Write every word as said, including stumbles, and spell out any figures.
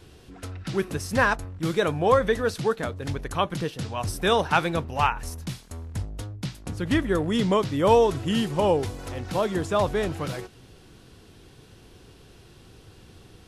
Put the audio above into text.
With the Snap, you'll get a more vigorous workout than with the competition while still having a blast. So give your Wiimote the old heave-ho and plug yourself in for the